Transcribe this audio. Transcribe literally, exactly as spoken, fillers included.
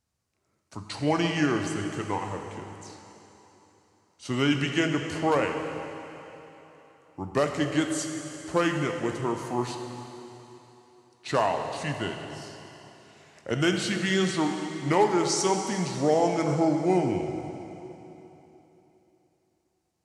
For twenty years, they could not have kids. So they began to pray. Rebecca gets pregnant with her first child, she thinks. And then she begins to notice something's wrong in her womb.